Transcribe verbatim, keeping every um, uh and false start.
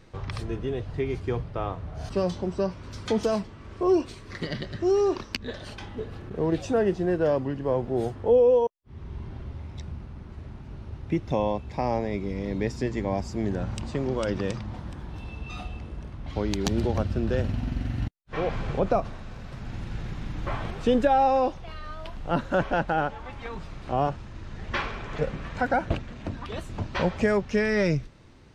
근데 니네 되게 귀엽다. 자, kom 싸, kom 싸. 어, 어. 우리 친하게 지내자. 물집 하고. 어. 피터 탄에게 메시지가 왔습니다. 친구가 이제 거의 온 것 같은데. 어, 왔다. 진짜오. 아, 타가? 오케이 오케이.